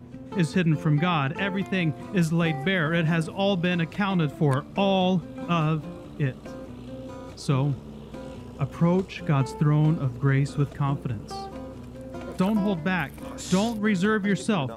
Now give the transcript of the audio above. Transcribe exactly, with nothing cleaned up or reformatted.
is hidden from God. Everything is laid bare. It has all been accounted for, all of it. So, approach God's throne of grace with confidence. Don't hold back. Don't reserve yourself.